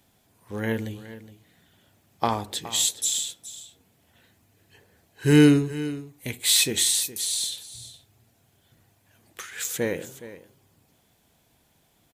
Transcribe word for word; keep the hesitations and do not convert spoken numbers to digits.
Really? Artists who exists and prevail.